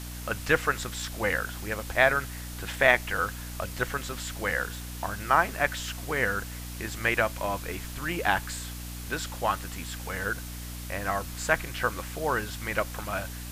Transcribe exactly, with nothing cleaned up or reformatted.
a difference of squares. We have a pattern to factor a difference of squares. Our nine x squared is made up of a three x, this quantity squared, and our second term, the four, is made up from a